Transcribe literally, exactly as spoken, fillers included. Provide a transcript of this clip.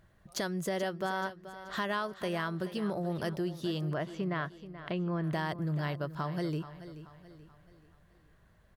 ꯆꯝꯖꯔꯕ ꯍꯔꯥꯎ ꯇꯌꯥꯝꯕꯒꯤ ꯃꯑꯣꯡ ꯑꯗꯨ ꯌꯦꯡꯕ ꯑꯁꯤꯅ ꯑꯩꯉꯣꯟꯗ ꯅꯨꯡꯉꯥꯏꯕ ꯐꯥꯎꯍꯜꯂꯤ꯫